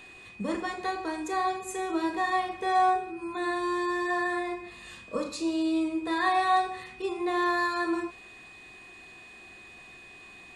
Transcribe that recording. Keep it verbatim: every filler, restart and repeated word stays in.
berbantal panjang sebagai teman. Oh cinta yang indah.